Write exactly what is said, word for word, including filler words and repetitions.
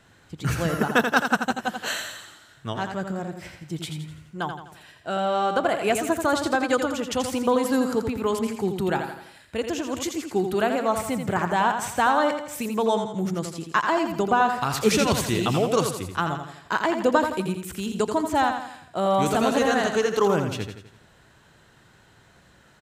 Tie číslo je dva. No. Aquapark Děčín. No. Uh, dobre, ja som sa chcela ešte baviť o tom, že čo symbolizujú chlpy v rôznych kultúrach. Pretože v určitých kultúrach je vlastne brada stále symbolom mužnosti. A aj v dobách... A skúsenosti a múdrosti. Áno. A aj v dobách egyptských, dokonca... Uh, jo, samozrejme... Takový ten trojúhelníček.